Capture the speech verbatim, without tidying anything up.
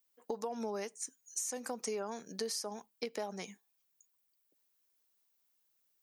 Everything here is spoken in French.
Auban-Moët, cinquante et un, deux cents Épernay